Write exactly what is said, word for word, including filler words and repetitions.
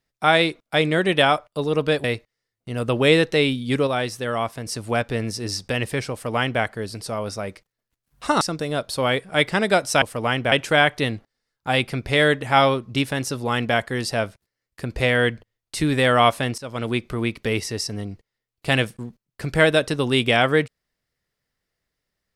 I I nerded out a little bit. I, you know, the way that they utilize their offensive weapons is beneficial for linebackers. And so I was like, huh, something up. So I, I kind of got side for linebacker. I tracked and I compared how defensive linebackers have compared to their offensive on a week per week basis, and then kind of compared that to the league average.